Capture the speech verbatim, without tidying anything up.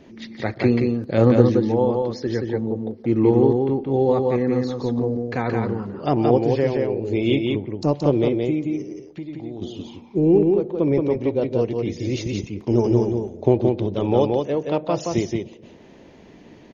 para quem anda de moto, seja como piloto ou apenas como carona. A moto já é um veículo altamente perigoso. O único equipamento obrigatório que existe no, no, no condutor da moto é o capacete.